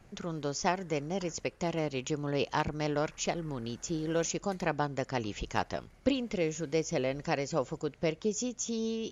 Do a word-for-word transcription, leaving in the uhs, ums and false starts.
într-un dosar de nerespectare a regimului armelor și al munițiilor și contrabandă calificată. Printre județele în care s-au făcut percheziții